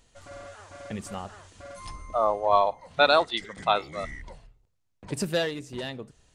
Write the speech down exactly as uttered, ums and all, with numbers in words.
And it's not. Oh wow. That L G from Plasma. It's a very easy angle to